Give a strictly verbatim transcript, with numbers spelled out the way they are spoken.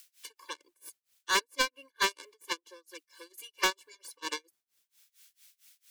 to quince. I'm sending high-end essentials like cozy cashmere sweaters